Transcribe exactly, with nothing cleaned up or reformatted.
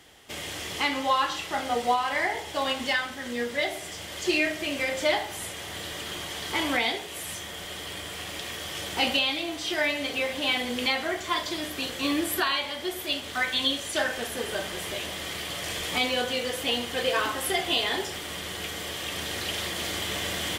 and wash from the water, going down from your wrist to your fingertips, and rinse. Again, ensuring that your hand never touches the inside of the sink or any surfaces of the sink. And you'll do the same for the opposite hand.